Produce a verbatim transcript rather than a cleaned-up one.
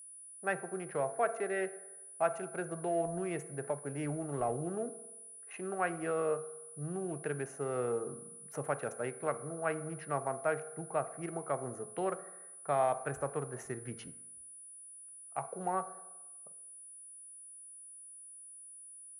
N-ai făcut nicio afacere, acel preț de două nu este de fapt că îl iei unu la unu și nu ai, nu trebuie să, să faci asta. E clar, nu ai niciun avantaj tu ca firmă, ca vânzător, ca prestator de servicii. Acum,